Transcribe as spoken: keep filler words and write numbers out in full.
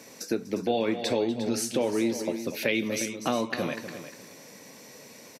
that the boy told the stories of the famous alchemy.